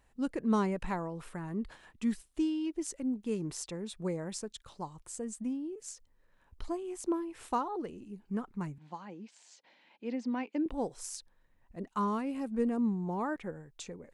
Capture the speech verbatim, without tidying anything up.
Look at my apparel, friend. Do thieves and gamesters wear such cloths as these? Play is my folly, not my vice. It is my impulse, and I have been a martyr to it.